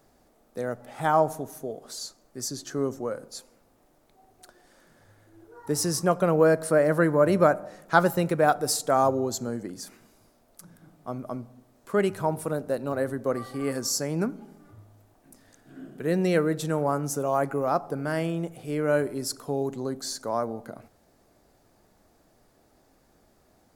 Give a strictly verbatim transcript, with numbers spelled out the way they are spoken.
They're a powerful force. This is true of words. This is not going to work for everybody, but have a think about the Star Wars movies. I'm, I'm pretty confident that not everybody here has seen them. But in the original ones that I grew up, the main hero is called Luke Skywalker.